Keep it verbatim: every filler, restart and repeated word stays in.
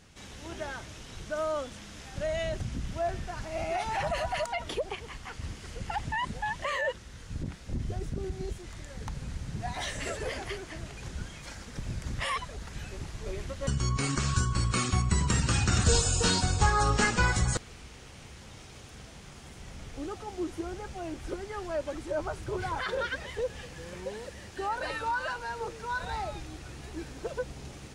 Una, dos, tres, vuelta. ¡Eh! High School Musical. Uno convulsione por el sueño, güey, para que sea más cura. ¡Corre, corre, Memo, corre!